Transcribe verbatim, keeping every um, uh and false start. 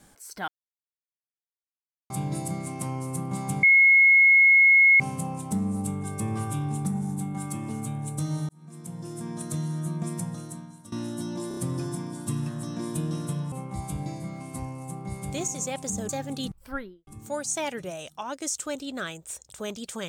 Stop. This is episode seventy-three for Saturday, August twenty-ninth, twenty twenty.